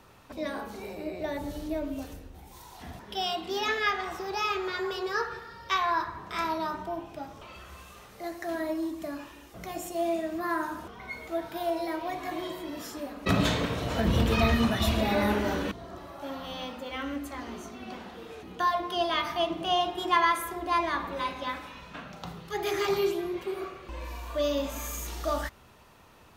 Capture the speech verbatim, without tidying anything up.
Los, los niños más. Que tiran a basura el más menor a, a los pulpos. Los caballitos que se van porque el agua está muy sucia. Porque tiran basura al agua. Porque tiran mucha basura. Porque la gente tira basura a la playa. Pues dejarles limpio. Pues coge.